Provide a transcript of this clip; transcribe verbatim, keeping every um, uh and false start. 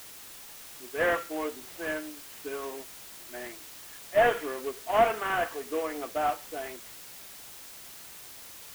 So therefore, the sin still remains. Ezra was automatically going about saying,